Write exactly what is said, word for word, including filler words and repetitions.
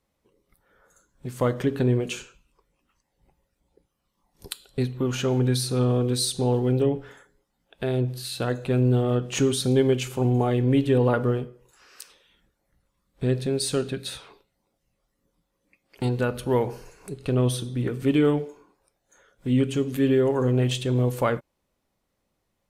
If I click an image, it will show me this uh, this smaller window, and I can uh, choose an image from my media library and insert it in that row. It can also be a video, a YouTube video, or an H T M L five.